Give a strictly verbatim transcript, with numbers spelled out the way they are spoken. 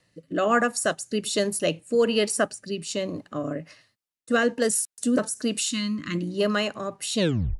lot of subscriptions like four-year subscription or twelve plus two subscription and E M I option.